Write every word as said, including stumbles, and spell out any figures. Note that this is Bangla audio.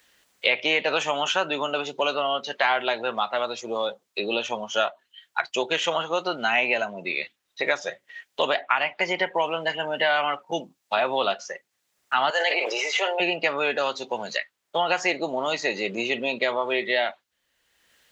একে এটা তো সমস্যা, দুই ঘন্টা বেশি পড়লে তোমার হচ্ছে টায়ার্ড লাগবে, মাথা ব্যথা শুরু হয়, এগুলো সমস্যা। আর চোখের সমস্যা তো নাই গেলাম ওইদিকে, ঠিক আছে। তবে আরেকটা যেটা প্রবলেম দেখলাম, এটা আমার খুব ভয়াবহ লাগছে। আমাদের নাকি ডিসিশন মেকিং ক্যাপাবিলিটি হচ্ছে কমে যায়। তোমার কাছে এরকম মনে হয়েছে যে ডিসিশন মেকিং ক্যাপাবিলিটিটা